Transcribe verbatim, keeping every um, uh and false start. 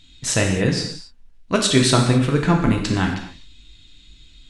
Say is, let's do something for the company tonight.